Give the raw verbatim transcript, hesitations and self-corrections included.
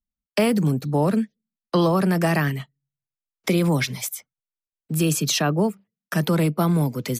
Эдмунд Борн, Лорна Гарана. Тревожность. Десять шагов, которые помогут избежать